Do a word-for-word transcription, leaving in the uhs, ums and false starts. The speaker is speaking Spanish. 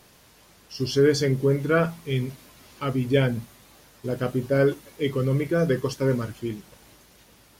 Su sede se encuentra en Abiyán, la capital económica de Costa de Marfil.